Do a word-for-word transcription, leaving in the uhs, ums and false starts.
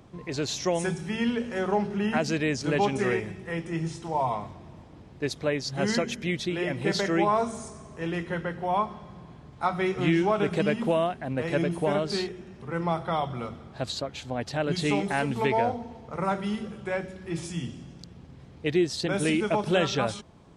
is as strong as it is legendary. This place has such beauty and history. You, the Québécois and the Québécoises, have such vitality and vigour. It is simply a pleasure